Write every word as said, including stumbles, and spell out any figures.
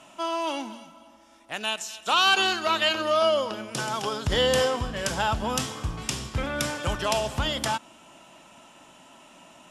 And that started rock and roll, and I was here when it happened. Don't y'all think I